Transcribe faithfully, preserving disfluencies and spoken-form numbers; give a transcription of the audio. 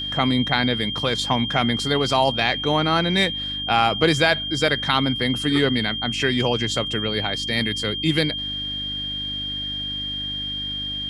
coming kind of in Cliff's homecoming. So there was all that going on in it. Uh, but is that is that a common thing for you? I mean, I'm, I'm sure you hold yourself to really high standards. So even